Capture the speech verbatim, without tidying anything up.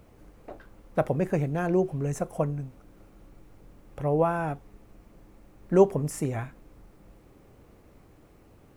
แต่ผมไม่เคยเห็นหน้าลูกผมเลยสักคนหนึ่งเพราะว่าลูกผมเสีย